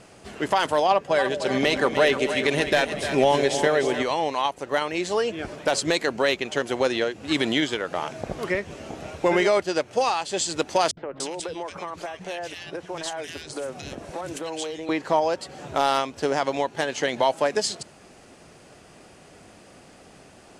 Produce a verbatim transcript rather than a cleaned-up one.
We find for a lot of players it's a make or break. If you can hit that longest fairway wood you own off the ground easily, yeah. that's make or break in terms of whether you even use it or not. Okay. When we go to the Plus, this is the Plus, so it's a little bit more compact head. This one has the fun zone weighting, we'd call it, um, to have a more penetrating ball flight. This is